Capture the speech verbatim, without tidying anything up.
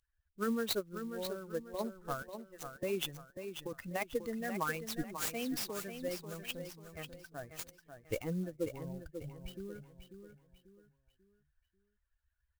Rumors of rumors war of with Bonaparte and invasion were connected in their minds with the same sort of vague notions of Antichrist, the end of the world, and pure, pure, pure.